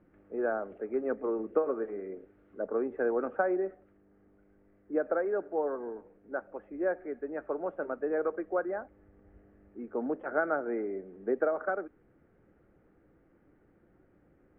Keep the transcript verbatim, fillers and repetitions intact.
era un pequeño productor de la provincia de Buenos Aires, y atraído por las posibilidades que tenía Formosa en materia agropecuaria y con muchas ganas de, de trabajar.